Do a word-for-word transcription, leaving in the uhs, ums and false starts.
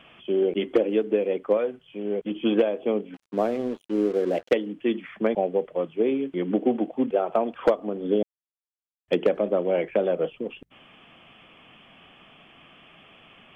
sur les périodes de récolte, sur l'utilisation du chemin, sur la qualité du chemin qu'on va produire. Il y a beaucoup, beaucoup d'ententes qu'il faut harmoniser, être capable d'avoir accès à la ressource.